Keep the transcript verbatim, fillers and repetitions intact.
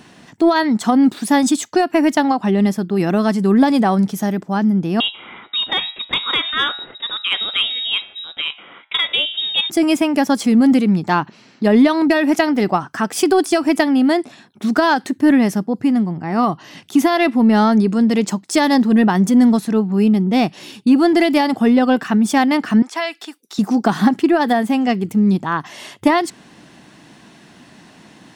또한 전 부산시 축구협회 회장과 관련해서도 여러 가지 논란이 나온 기사를 보았는데요. 증이 생겨서 질문드립니다. 연령별 회장들과 각 시도 지역 회장님은 누가 투표를 해서 뽑히는 건가요? 기사를 보면 이분들이 적지 않은 돈을 만지는 것으로 보이는데 이분들에 대한 권력을 감시하는 감찰 기구가 필요하다는 생각이 듭니다. 대한